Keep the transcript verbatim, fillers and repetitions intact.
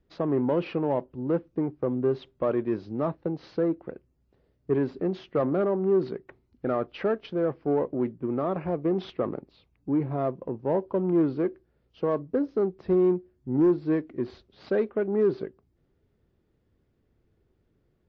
some emotional uplifting from this, but it is nothing sacred. It is instrumental music. In our church, therefore, we do not have instruments. We have vocal music, so our Byzantine music is sacred music.